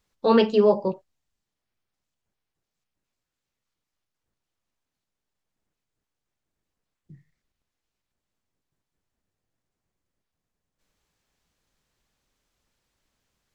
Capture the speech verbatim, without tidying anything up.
¿O me equivoco?